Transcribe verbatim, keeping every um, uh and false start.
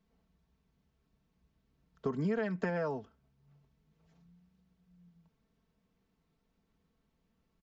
Турнир эн тэ эл.